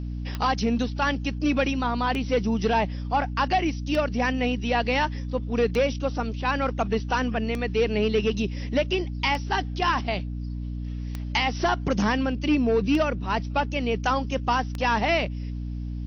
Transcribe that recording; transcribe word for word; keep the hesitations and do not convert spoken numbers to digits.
आज हिंदुस्तान कितनी बड़ी महामारी से जूझ रहा है और अगर इसकी ओर ध्यान नहीं दिया गया तो पूरे देश को शमशान और कब्रिस्तान बनने में देर नहीं लगेगी। लेकिन ऐसा क्या है, ऐसा प्रधानमंत्री मोदी और भाजपा के नेताओं के पास क्या है